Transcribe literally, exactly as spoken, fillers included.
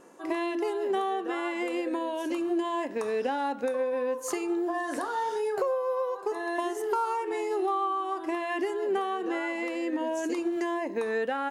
And in the May morning I heard a bird sing, as I may walk, as I may walk. And in the May morning I heard a